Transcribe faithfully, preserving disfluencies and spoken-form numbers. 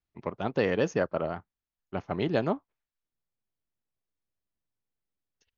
Importante herencia para la familia, ¿no?